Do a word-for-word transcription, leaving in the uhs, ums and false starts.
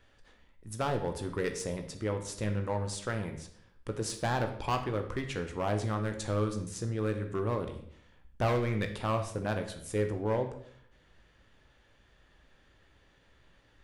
It's valuable to a great saint to be able to stand enormous strains, but this fad of popular preachers rising on their toes in simulated virility, bellowing that calisthenics would save the world,